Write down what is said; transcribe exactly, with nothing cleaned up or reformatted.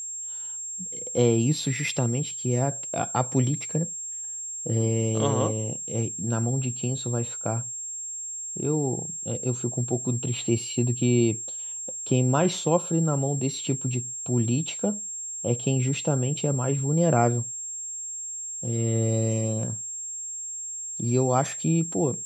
É isso justamente que é a, a, a política, né? Aham. É, é na mão de quem isso vai ficar. Eu, é, eu fico um pouco entristecido que quem mais sofre na mão desse tipo de política é quem justamente é mais vulnerável. É, e eu acho que, pô,